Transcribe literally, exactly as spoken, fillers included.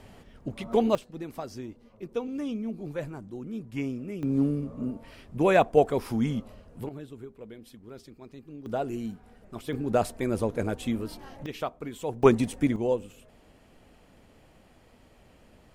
O que, como nós podemos fazer? Então, nenhum governador, ninguém, nenhum, do Oiapoque ao Chuí, vão resolver o problema de segurança enquanto a gente não mudar a lei. Nós temos que mudar as penas alternativas, deixar presos só os bandidos perigosos.